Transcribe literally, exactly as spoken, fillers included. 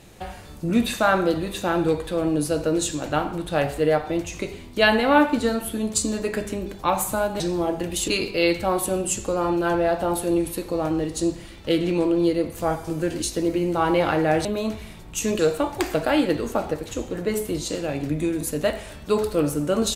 Lütfen ve lütfen doktorunuza danışmadan bu tarifleri yapmayın. Çünkü ya ne var ki canım, suyun içinde de katayım, asla derecim vardır bir şey. E, tansiyonu düşük olanlar veya tansiyonu yüksek olanlar için e, limonun yeri farklıdır. İşte ne bileyim naneye alerji yemeyin. Çünkü mutlaka yine de ufak tefek çok böyle besleyici şeyler gibi görünse de doktorunuza danışın.